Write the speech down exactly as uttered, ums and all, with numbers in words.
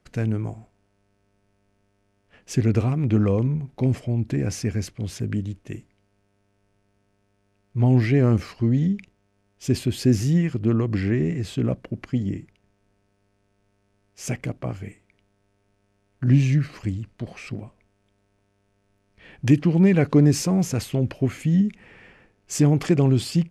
pleinement. C'est le drame de l'homme confronté à ses responsabilités. Manger un fruit, c'est se saisir de l'objet et se l'approprier. S'accaparer. L'usufruit pour soi. Détourner la connaissance à son profit, c'est entrer dans le cycle